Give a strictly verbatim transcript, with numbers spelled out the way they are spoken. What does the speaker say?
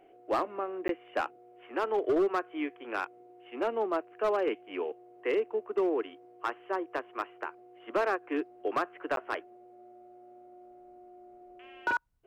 ワンマン列車信濃大町行きが信濃松川駅を定刻通り発車いたしました。しばらくお待ちください。